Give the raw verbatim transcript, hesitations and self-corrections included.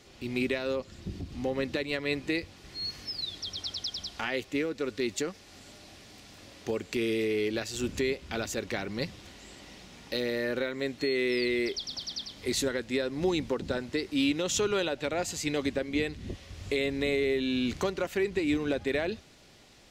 inmigrado momentáneamente a este otro techo porque las asusté al acercarme. Eh, realmente es una cantidad muy importante, y no solo en la terraza, sino que también en el contrafrente y en un lateral